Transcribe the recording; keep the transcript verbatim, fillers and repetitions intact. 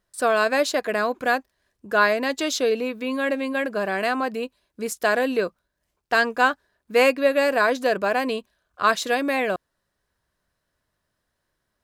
सोळाव्या शेंकड्याउपरांत गायनाच्यो शैली विंगड विंगड घरांण्यामदीं विस्तारल्यो, तांकां वेगवेगळ्या राजदरबारांनी आश्रय मेळ्ळो.